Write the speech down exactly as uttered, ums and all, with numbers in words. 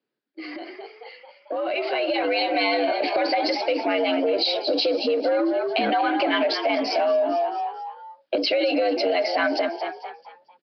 Well, if I get really mad, of course I just speak my language, which is Hebrew, and no one can understand, so it's really good to like sometimes